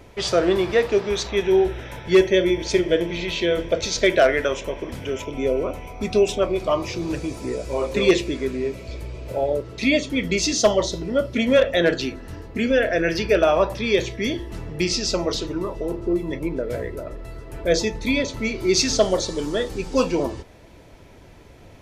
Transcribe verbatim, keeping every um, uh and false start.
सर्वे नहीं किया क्योंकि उसके जो ये थे अभी सिर्फ बेनिफिशियरी शेयर पच्चीस का ही टारगेट है उसका जो उसको दिया हुआ है, तो उसने अपने काम शुरू नहीं किया। और थ्री एच पी के लिए और three H P DC submersible में प्रीमियर एनर्जी प्रीमियर एनर्जी के अलावा three H P DC submersible में और कोई नहीं लगाएगा। ऐसे three H P AC submersible में इको जोन